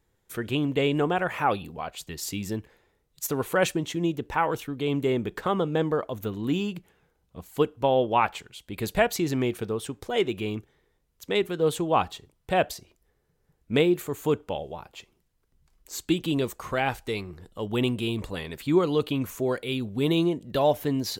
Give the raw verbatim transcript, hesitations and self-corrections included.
For game day, no matter how you watch this season, it's the refreshments you need to power through game day and become a member of the League of Football Watchers. Because Pepsi isn't made for those who play the game, it's made for those who watch it. Pepsi, made for football watching. Speaking of crafting a winning game plan, if you are looking for a winning Dolphins